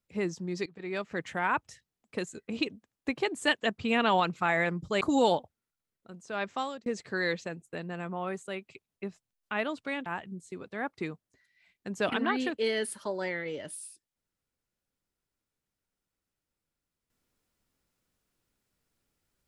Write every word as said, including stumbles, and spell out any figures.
his music video for Trapped, because he the kid set the piano on fire and played cool. And so I followed his career since then, and I'm always like, if Idols brand that and see what they're up to. And so Henry I'm not sure is hilarious.